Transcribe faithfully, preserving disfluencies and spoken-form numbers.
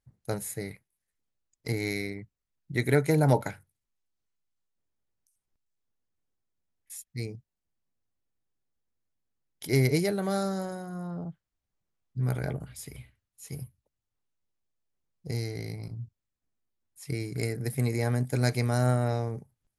Entonces, eh, yo creo que es la Moca. Sí. Que ella es la más... Me regaló, sí, sí. Eh, sí, eh, definitivamente es la que más.